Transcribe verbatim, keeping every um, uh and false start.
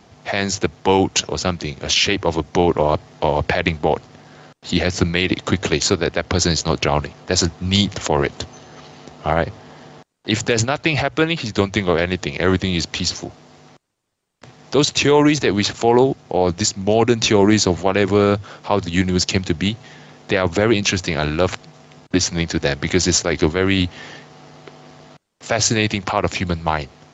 hence the boat or something, a shape of a boat or, or a paddling board. He has to make it quickly so that that person is not drowning. There's a need for it. All right. If there's nothing happening, he don't think of anything. Everything is peaceful. Those theories that we follow, or these modern theories of whatever, how the universe came to be, they are very interesting. I love listening to them because it's like a very fascinating part of human mind.